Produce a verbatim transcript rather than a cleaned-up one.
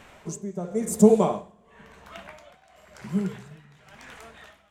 Gespielt hat Nils Thoma.